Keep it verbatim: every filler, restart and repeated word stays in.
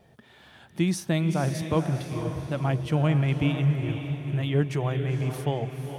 These things I have spoken to you, that my joy may be in you, and that your joy may be full.